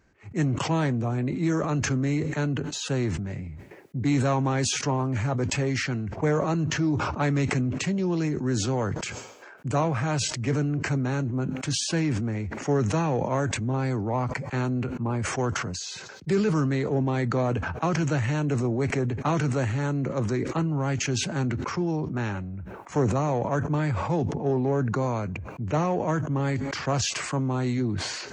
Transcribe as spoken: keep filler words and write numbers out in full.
Incline thine ear unto me, and save me. Be thou my strong habitation, whereunto I may continually resort. Thou hast given commandment to save me, for thou art my rock and my fortress. Deliver me, O my God, out of the hand of the wicked, out of the hand of the unrighteous and cruel man. For thou art my hope, O Lord God. Thou art my trust from my youth.